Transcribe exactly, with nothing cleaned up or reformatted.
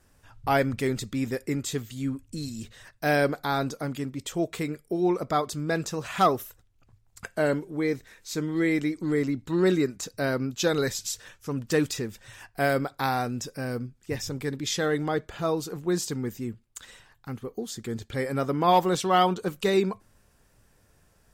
I'm going to be the interviewee, um, and I'm going to be talking all about mental health um, with some really, really brilliant um, journalists from Dotiv. Um, and um, yes, I'm going to be sharing my pearls of wisdom with you. And we're also going to play another marvellous round of Game